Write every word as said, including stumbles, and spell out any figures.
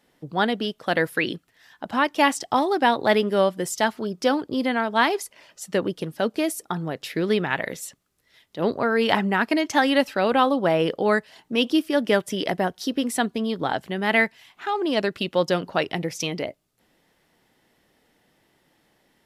Wanna Be Clutter-Free, a podcast all about letting go of the stuff we don't need in our lives so that we can focus on what truly matters. Don't worry, I'm not going to tell you to throw it all away or make you feel guilty about keeping something you love, no matter how many other people don't quite understand it.